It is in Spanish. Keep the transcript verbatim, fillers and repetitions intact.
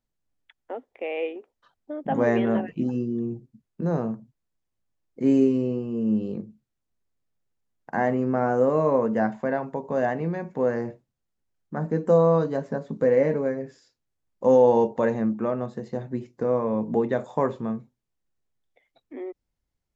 Ok. No, está muy bien, la Bueno, verdad. y no. Y animado, ya fuera un poco de anime, pues más que todo, ya sea superhéroes. O, por ejemplo, no sé si has visto BoJack Horseman.